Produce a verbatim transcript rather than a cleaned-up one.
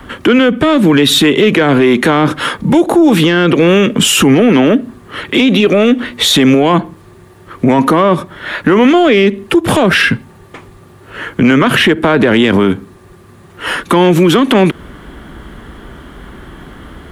de ne pas vous laisser égarer, car beaucoup viendront sous mon nom et diront « c'est moi ». Ou encore « le moment est tout proche ». Ne marchez pas derrière eux. Quand vous entendrez